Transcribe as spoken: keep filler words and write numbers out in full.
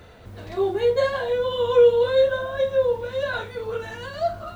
อยู่ไม่ได้พ่อรู้ไม่ได้อยู่ไม่อยากอยู่แล้ว